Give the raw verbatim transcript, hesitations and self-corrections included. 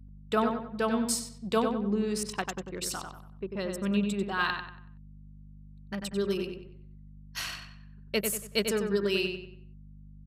don't, don't, don't lose touch with yourself, because when you do that, that's really, it's, it's a really